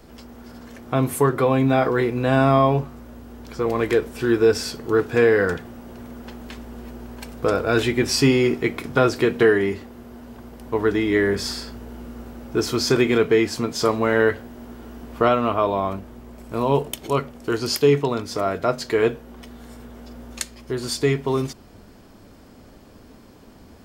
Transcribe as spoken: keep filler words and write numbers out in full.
I'm foregoing that right now because I want to get through this repair. But as you can see, it does get dirty over the years. This was sitting in a basement somewhere for I don't know how long. And oh, look, there's a staple inside. That's good. There's a staple inside.